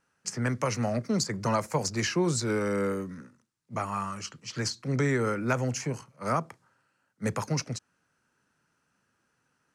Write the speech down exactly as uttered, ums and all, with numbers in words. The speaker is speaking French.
C'est même pas je m'en rends compte, c'est que dans la force des choses, euh, bah, je, je laisse tomber euh, l'aventure rap, mais par contre, je continue.